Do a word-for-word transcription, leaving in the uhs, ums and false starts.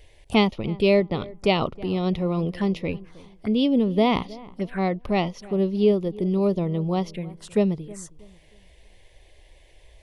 Catherine dared not doubt beyond her own country, and even of that, if hard-pressed, would have yielded the northern and western extremities.